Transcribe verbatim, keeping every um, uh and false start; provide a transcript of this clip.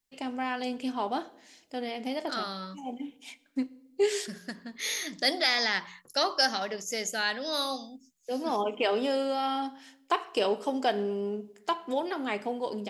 camera lên khi họp á, cho nên em thấy rất là thoải Ờ. mái đấy. Tính ra là có cơ hội được xuề xòa đúng không? Đúng rồi, kiểu như uh, tóc kiểu không cần tóc bốn năm ngày không gội